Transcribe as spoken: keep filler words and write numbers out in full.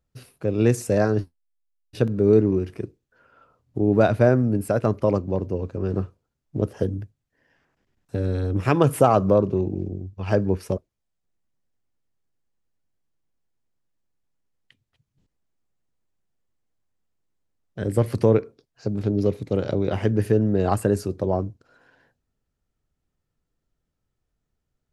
كان لسه يعني شاب ورور كده، وبقى فاهم من ساعتها انطلق برضه هو كمان. ما تحب. آه، محمد سعد برضه بحبه بصراحة. آه، ظرف طارق، بحب فيلم ظرف طارق قوي. احب فيلم عسل اسود طبعا.